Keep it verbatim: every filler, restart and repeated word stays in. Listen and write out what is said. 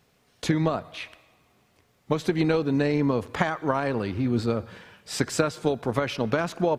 too much. Most of you know the name of Pat Riley. He was a successful professional basketball